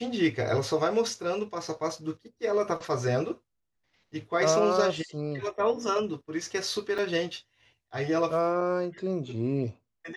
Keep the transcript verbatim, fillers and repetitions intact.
indica, ela só vai mostrando passo a passo do que, que ela está fazendo e quais são os Ah, agentes que sim. ela está usando. Por isso que é super agente. Aí ela Ah, entendi.